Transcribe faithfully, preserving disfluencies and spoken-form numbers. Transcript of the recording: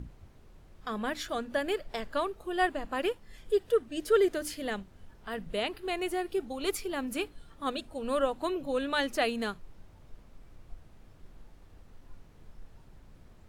আমার সন্তানের অ্যাকাউন্ট খোলার ব্যাপারে একটু বিচলিত ছিলাম আর ব্যাংক ম্যানেজারকে বলেছিলাম যে আমি কোনো রকম গোলমাল চাই না।